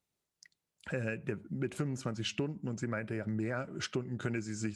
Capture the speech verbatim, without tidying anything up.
äh, der, mit fünfundzwanzig Stunden und sie meinte, ja, mehr Stunden könne sie sich